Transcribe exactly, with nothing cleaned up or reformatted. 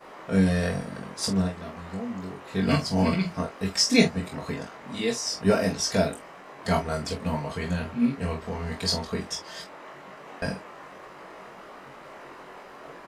Eh, som den här gamla John Doe-killen som har, har extremt mycket maskiner. Yes. Jag älskar gamla entreprenadmaskiner. Mm. Jag håller på med mycket sånt skit. Eh,